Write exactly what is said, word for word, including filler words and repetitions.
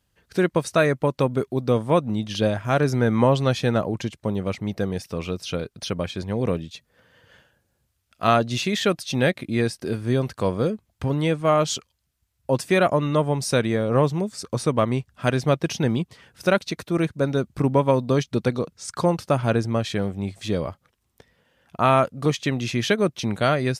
który powstaje po to, by udowodnić, że charyzmy można się nauczyć, ponieważ mitem jest to, że trze- trzeba się z nią urodzić. A dzisiejszy odcinek jest wyjątkowy, ponieważ otwiera on nową serię rozmów z osobami charyzmatycznymi, w trakcie których będę próbował dojść do tego, skąd ta charyzma się w nich wzięła. A gościem dzisiejszego odcinka jest